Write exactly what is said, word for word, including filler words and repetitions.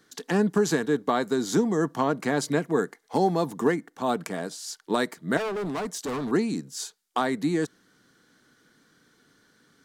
and presented by the Zoomer Podcast Network, home of great podcasts like Marilyn Lightstone Reads, Ideas...